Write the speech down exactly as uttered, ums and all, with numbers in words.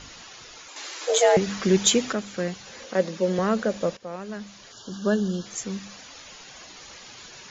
джой включи кафе от бумага попала в больницу